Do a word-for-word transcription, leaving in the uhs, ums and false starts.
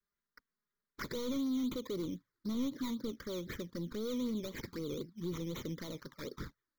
Data and antiquity. Many concrete probes have been thoroughly investigated using a synthetic approach.